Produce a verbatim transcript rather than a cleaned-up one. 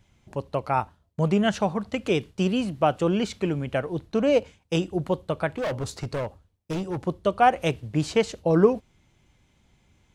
উপত্যকা মদিনা শহর থেকে তিরিশ বা চল্লিশ কিলোমিটার উত্তরে এই উপত্যকাটি অবস্থিত। এই উপত্যকার এক বিশেষ অলৌকিক